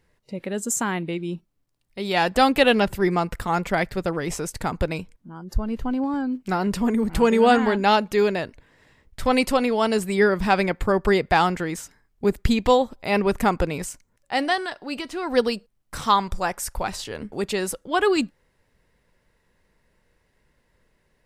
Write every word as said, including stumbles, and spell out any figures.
Take it as a sign, baby. Yeah, don't get in a three-month contract with a racist company. Not in twenty twenty-one. Not in twenty twenty-one. We're not doing it. twenty twenty-one is the year of having appropriate boundaries with people and with companies. And then we get to a really complex question, which is, what do we